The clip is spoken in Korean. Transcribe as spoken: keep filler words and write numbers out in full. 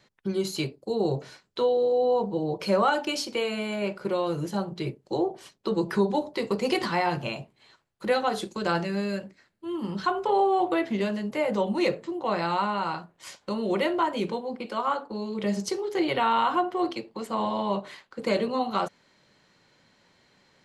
빌릴 수 있고, 또 뭐 개화기 시대 그런 의상도 있고, 또 뭐 교복도 있고 되게 다양해. 그래가지고 나는 음, 한복을 빌렸는데 너무 예쁜 거야. 너무 오랜만에 입어보기도 하고, 그래서 친구들이랑 한복 입고서 그 대릉원 가서